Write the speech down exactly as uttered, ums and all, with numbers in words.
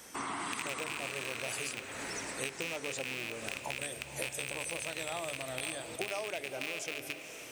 Esto es una cosa muy buena. Hombre, el centro se ha quedado de maravilla. Una obra que también